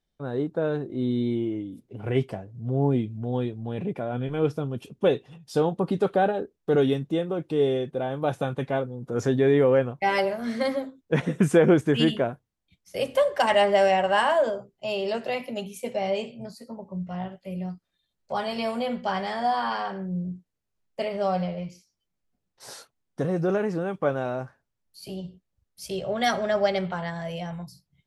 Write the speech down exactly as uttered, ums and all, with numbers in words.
Granaditas y ricas, muy, muy, muy ricas. A mí me gustan mucho. Pues son un poquito caras, pero yo entiendo que traen bastante carne. Entonces yo digo, bueno, Claro. se Sí, justifica. están caras, la verdad. Eh, la otra vez que me quise pedir, no sé cómo comparártelo. Ponele una empanada, mm, tres dólares. Tres dólares una empanada. Sí, sí, una, una buena empanada, digamos.